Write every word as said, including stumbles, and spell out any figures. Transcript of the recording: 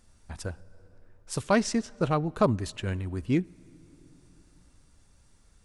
matter. Suffice it that I will come this journey with you.